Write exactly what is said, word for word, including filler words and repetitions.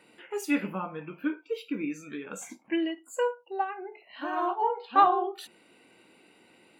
Es wäre warm, wenn du pünktlich gewesen wärst. Blitzeblank, Haar und Haut.